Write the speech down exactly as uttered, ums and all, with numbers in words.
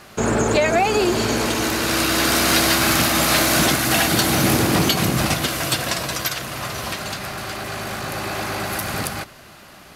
Get ready.